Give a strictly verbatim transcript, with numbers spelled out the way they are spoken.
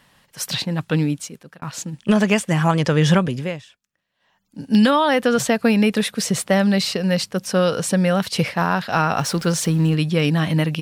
Je to strašně naplňující, je to krásné. No tak jasně, hlavně to víš robiť, vieš. No, ale je to zase jako jiný trošku systém, než, než to, co jsem měla v Čechách a, a jsou to zase jiný lidi a jiná energie.